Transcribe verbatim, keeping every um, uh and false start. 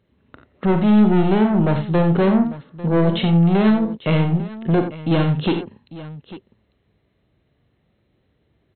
Rudy William Mosbergen, Goh Cheng Liang, and Look Yan Kit.